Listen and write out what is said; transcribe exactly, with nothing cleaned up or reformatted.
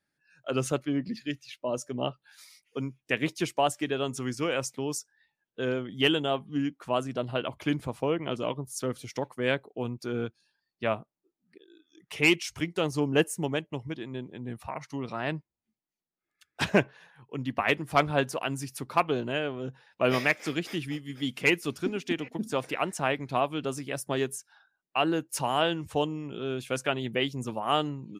Also das hat mir wirklich richtig Spaß gemacht. Und der richtige Spaß geht ja dann sowieso erst los. Äh, Jelena will quasi dann halt auch Clint verfolgen, also auch ins zwölfte Stockwerk. Und äh, ja, Kate springt dann so im letzten Moment noch mit in den, in den Fahrstuhl rein. Und die beiden fangen halt so an, sich zu kabbeln, ne? Weil man merkt so richtig, wie, wie, wie Kate so drinne steht und guckt sie auf die Anzeigentafel, dass ich erstmal jetzt alle Zahlen von, äh, ich weiß gar nicht, in welchen sie waren,